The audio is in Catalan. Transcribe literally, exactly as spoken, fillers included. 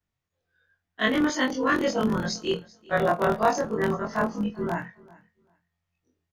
Anem a Sant Joan des del monestir. Per la qual cosa podem agafar el funicular.